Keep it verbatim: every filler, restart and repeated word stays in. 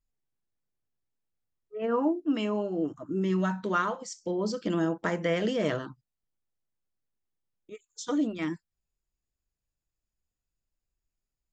Eu, meu, meu atual esposo, que não é o pai dela, e ela. E a cachorrinha.